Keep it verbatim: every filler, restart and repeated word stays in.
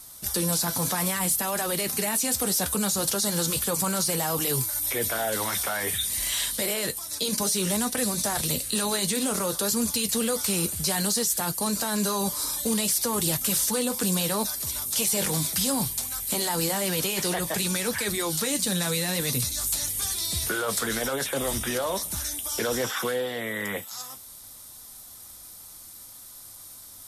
Y nos acompaña a esta hora. Beret, gracias por estar con nosotros en los micrófonos de la W. ¿Qué tal? ¿Cómo estáis? Beret, imposible no preguntarle. Lo bello y lo roto es un título que ya nos está contando una historia. ¿Qué fue lo primero que se rompió en la vida de Beret o lo primero que vio bello en la vida de Beret? Lo primero que se rompió creo que fue